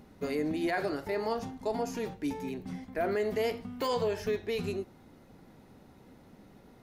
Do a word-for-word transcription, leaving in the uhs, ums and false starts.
Hoy en día conocemos como sweep picking. Realmente todo es sweep picking.